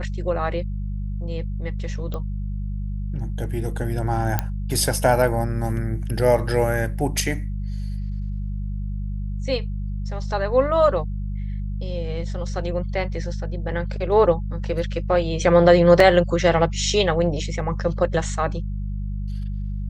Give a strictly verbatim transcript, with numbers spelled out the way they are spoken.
particolari, quindi mi è piaciuto. Ho capito, ho capito, ma chi sia stata con um, Giorgio e Pucci? Sì, siamo state con loro e sono stati contenti, sono stati bene anche loro, anche perché poi siamo andati in un hotel in cui c'era la piscina, quindi ci siamo anche un po' rilassati.